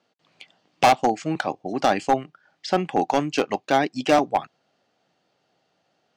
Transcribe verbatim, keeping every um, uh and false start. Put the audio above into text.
八號風球好大風，新蒲崗爵祿街依家還